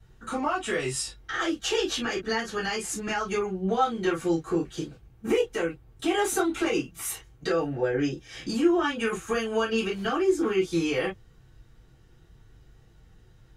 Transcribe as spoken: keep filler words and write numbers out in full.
Comadres. I change my plans when I smell your wonderful cooking. Victor, get us some plates. Don't worry. You and your friend won't even notice we're here.